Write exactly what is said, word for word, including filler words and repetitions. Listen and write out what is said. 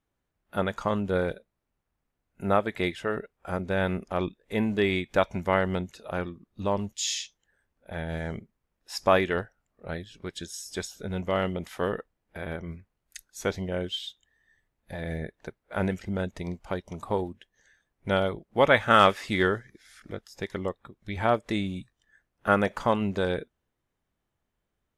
Anaconda Navigator, and then I'll in the that environment I'll launch um, Spider, right, which is just an environment for um, setting out uh, the, and implementing Python code. Now what I have here, if, let's take a look, we have the Anaconda